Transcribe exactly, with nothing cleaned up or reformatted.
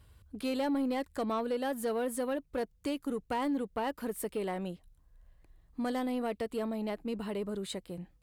गेल्या महिन्यात कमावलेला जवळजवळ प्रत्येक रुपयान् रुपया खर्च केलाय मी. मला नाही वाटत या महिन्यात मी भाडे भरू शकेन.